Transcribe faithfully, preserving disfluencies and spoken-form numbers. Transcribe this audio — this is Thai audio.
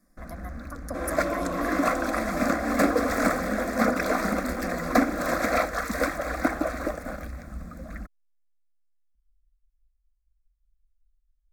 ดังนั้นไม่ต้องตกใจไปนะคะ